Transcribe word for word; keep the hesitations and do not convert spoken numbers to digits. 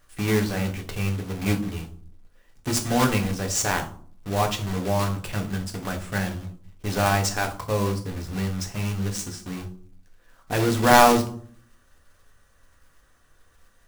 fears I entertained of a mutiny. This morning as I sat, watching the wan countenance of my friend, his eyes half closed and his limbs hanging listlessly, I was roused